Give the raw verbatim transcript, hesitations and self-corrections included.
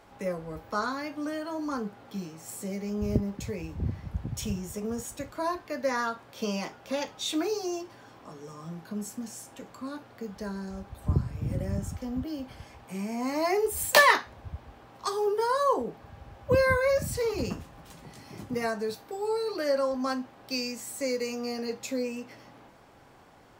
There were five little monkeys sitting in a tree, teasing Mister Crocodile, can't catch me. Along comes Mister Crocodile, quiet as can be, and snap! Oh no, where is he? Now there's four little monkeys sitting in a tree,